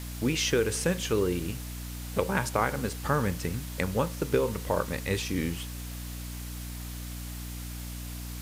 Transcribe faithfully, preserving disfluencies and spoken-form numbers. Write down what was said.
we should essentially, the last item is permitting, and once the building department issues